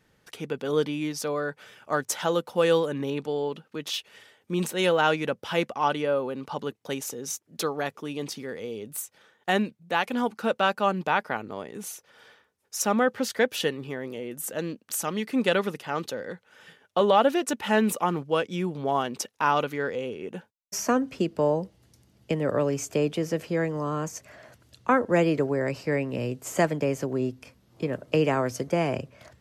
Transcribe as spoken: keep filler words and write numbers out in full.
capabilities or are telecoil enabled, which means they allow you to pipe audio in public places directly into your aids. And that can help cut back on background noise. Some are prescription hearing aids, and some you can get over the counter. A lot of it depends on what you want out of your aid. Some people in their early stages of hearing loss aren't ready to wear a hearing aid seven days a week, you know, eight hours a day.